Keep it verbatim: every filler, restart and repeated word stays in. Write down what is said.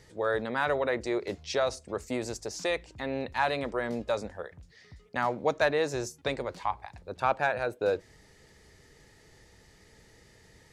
where no matter what I do, it just refuses to stick, and adding a brim doesn't hurt. Now, what that is, is think of a top hat. The top hat has the